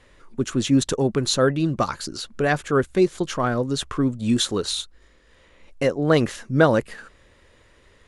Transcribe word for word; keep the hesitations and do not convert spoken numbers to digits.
which was used to open sardine boxes, but after a faithful trial this proved useless. At length Melek,